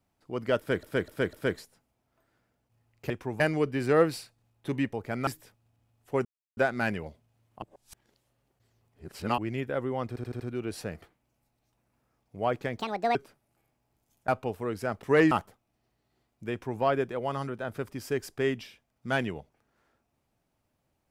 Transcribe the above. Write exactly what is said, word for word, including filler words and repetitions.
What got fixed? Fixed. Fixed. Fixed. Can provide what deserves to be organized for that manual. It's not. We need everyone to, to, to do the same. Why can't Ken do it? Apple, for example, praise not. They provided a one hundred fifty-six page manual.